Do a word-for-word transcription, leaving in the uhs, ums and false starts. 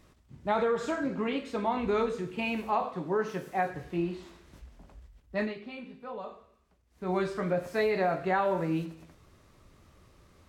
Now there were certain Greeks among those who came up to worship at the feast. Then they came to Philip, who was from Bethsaida of Galilee,